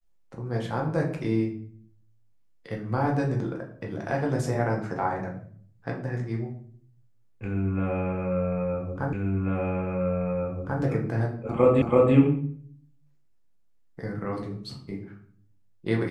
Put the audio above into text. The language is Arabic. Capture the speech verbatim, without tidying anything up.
طب ماشي، عندك ايه المعدن ال- الأغلى سعرا في العالم؟ هل ده هتجيبه؟ ال عن- ال عندك الذهب، الراديو. الراديوم صحيح. ايه